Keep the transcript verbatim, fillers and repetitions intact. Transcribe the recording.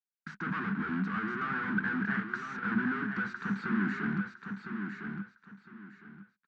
Development, I rely on M X, a remote desktop solution.